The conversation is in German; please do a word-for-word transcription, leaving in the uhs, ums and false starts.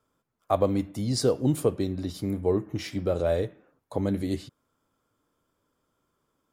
Aber mit dieser unverbindlichen Wolkenschieberei kommen wir hier